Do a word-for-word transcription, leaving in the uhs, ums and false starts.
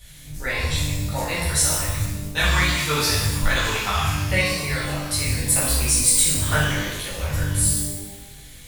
range called infrasonic. That range goes incredibly high. They can hear up to, in some species, two hundred kilohertz.